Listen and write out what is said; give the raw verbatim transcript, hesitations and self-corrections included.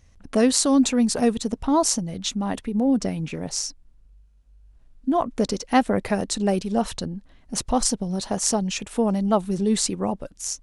but those saunterings over to the parsonage might be more dangerous. Not that it ever occurred to Lady Lufton as possible that her son should fall in love with Lucy Roberts.